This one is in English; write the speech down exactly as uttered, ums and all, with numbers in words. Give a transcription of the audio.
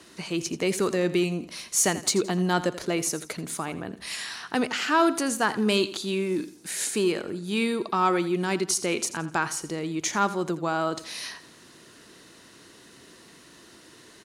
Haiti. They thought they were being sent to another place of confinement. I mean, how does that make you feel? You are a United States ambassador. You travel the world.